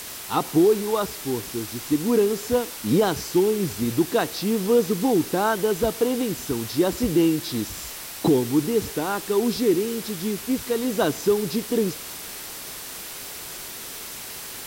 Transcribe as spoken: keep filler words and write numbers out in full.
apoio às forças de segurança e ações educativas voltadas à prevenção de acidentes, como destaca o gerente de fiscalização de transporte.